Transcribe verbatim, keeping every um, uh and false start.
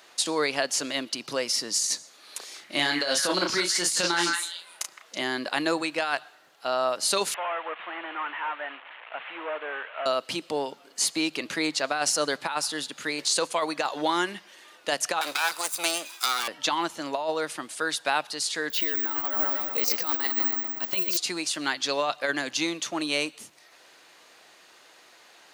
story had some empty places. And uh, so I'm going to preach this tonight. And I know we got, uh, so far we're planning on having a few other uh, people speak and preach. I've asked other pastors to preach. So far we got one that's gotten back with me. Uh, Jonathan Lawler from First Baptist Church here in Mount Arden is coming. I think it's two weeks from tonight, July, or no, June twenty-eighth.